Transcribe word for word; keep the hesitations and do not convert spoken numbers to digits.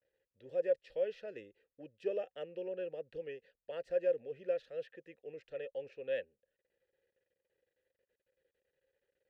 দু হাজার ছয় সালে উজ্জ্বলা আন্দোলনের মাধ্যমে পাঁচ হাজার মহিলা সাংস্কৃতিক অনুষ্ঠানে অংশ নেন।